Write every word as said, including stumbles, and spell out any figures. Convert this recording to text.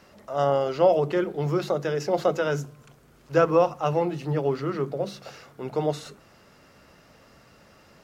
un genre auquel on veut s'intéresser. On s'intéresse d'abord avant de venir au jeu, je pense. On ne commence